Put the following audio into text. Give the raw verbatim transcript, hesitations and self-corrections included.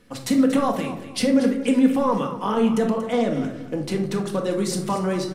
Tim McCarthy, chairman of Imupharma, I M M, and Tim talks about their recent fundraise.